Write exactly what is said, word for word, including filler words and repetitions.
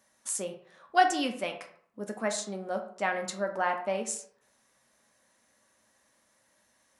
See, what do you think? With a questioning look down into her glad face.